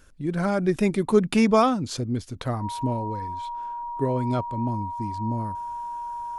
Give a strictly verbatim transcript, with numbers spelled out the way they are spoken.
"You'd hardly think you could keep on," said Mister Tom Smallways, growing up among these marvels.